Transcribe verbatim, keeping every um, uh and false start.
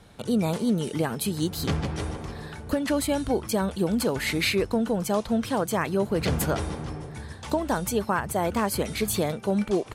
一男一女两具遗体。昆州宣布将永久实施公共交通票价优惠政策。工党计划在大选之前公布